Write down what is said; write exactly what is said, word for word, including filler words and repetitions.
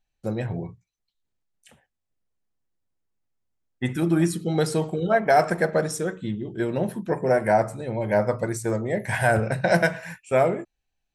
da minha rua. E tudo isso começou com uma gata que apareceu aqui, viu? Eu não fui procurar gato nenhum, a gata apareceu na minha cara, sabe?